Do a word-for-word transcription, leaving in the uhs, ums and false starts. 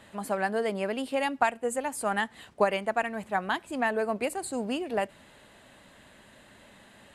Estamos hablando de nieve ligera en partes de la zona, cuarenta para nuestra máxima, luego empieza a subir la